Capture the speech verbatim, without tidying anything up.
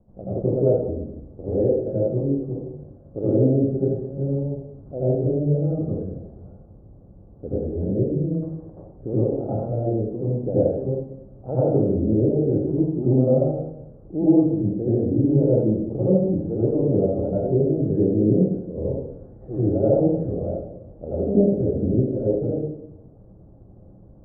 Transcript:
A to platí pre katolíkov, pre iných kresťanov, aj pre mňa náboženstvo. Takže neviem, čo aká je v tom ťažkosť, ale nie, že sú tu na určité výhrady proti svetodľapatému, že niekto chce zaučovať, ale upevniť aj pre